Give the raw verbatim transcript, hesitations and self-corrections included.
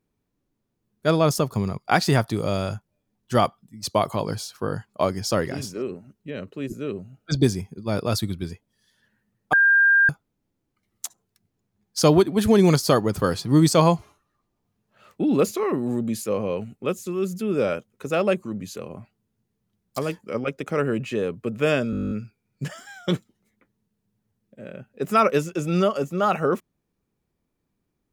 Got a lot of stuff coming up. I actually have to uh, drop the spot callers for August. Sorry, guys. Please do. Yeah, please do. It was busy. Last week was busy. So which one do you want to start with first? Ruby Soho? Ooh, let's start with Ruby Soho. Let's let's do that because I like Ruby Soho. I like I like the cut of her jib, but then yeah, it's not it's, it's no it's not her.